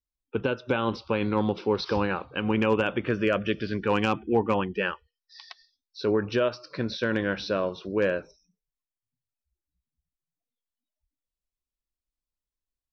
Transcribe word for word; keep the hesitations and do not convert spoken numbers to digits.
but that's balanced by a normal force going up, and we know that because the object isn't going up or going down. So we're just concerning ourselves with